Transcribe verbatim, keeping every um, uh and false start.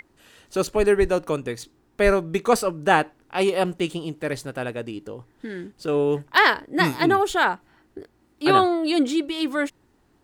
So, spoiler without context. Pero because of that, I am taking interest na talaga dito. Hmm. So, ah, na, mm-mm. ano ko siya? Yung, ano? Yung G B A version,